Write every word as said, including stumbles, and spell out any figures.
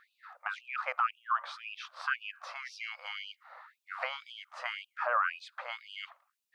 As U K dot Org slash T C E V E T Perez P E.